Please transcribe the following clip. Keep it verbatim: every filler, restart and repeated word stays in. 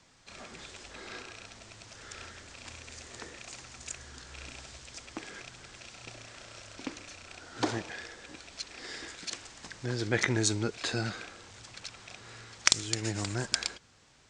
Right. There's a mechanism that uh, I'll zoom in on that.